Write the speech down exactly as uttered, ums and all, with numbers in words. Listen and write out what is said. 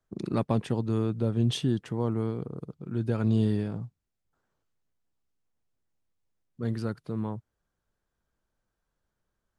la peinture de Da Vinci, tu vois, le, le dernier. euh, Exactement.